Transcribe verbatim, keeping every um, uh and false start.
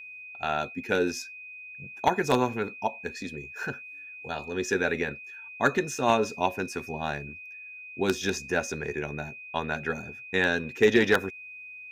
uh, because Arkansas's offensive, oh, excuse me, wow, let me say that again. Arkansas's offensive line was just decimated on that on that drive, and K J Jefferson